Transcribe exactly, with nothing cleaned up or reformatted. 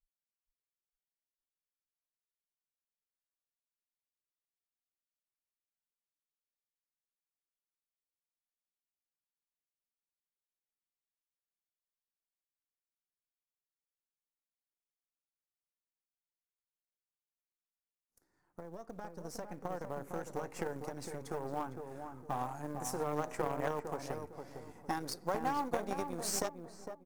All right, welcome back to the second part of our first lecture in Chemistry two oh one, uh, and this is our lecture on arrow pushing. And right now I'm going to give you seven